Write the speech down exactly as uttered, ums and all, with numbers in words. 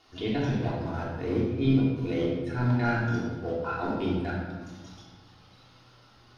記得去油麻地希隆里參加徒步跑變㗎